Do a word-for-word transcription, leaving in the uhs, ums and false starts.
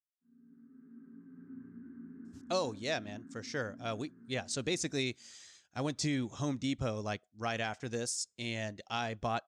Oh yeah, man, for sure. Uh, we yeah. So basically, I went to Home Depot like right after this, and I bought